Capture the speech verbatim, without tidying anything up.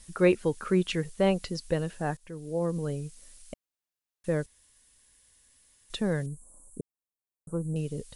The grateful creature thanked his benefactor warmly, and fair turn were needed.